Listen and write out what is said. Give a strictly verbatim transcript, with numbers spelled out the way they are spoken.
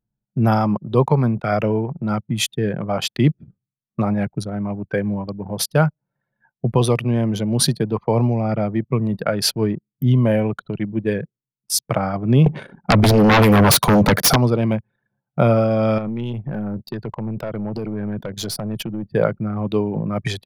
nám do komentárov napíšte váš tip na nejakú zaujímavú tému alebo hostia. Upozorňujem, že musíte do formulára vyplniť aj svoj e-mail, ktorý bude správny, aby sme mali na vás kontakt. Samozrejme, my tieto komentáre moderujeme, takže sa nečudujte, ak náhodou napíšete